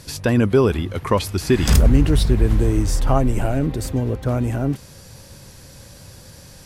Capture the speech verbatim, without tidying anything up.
sustainability across the city. I'm interested in these tiny homes, the smaller tiny homes.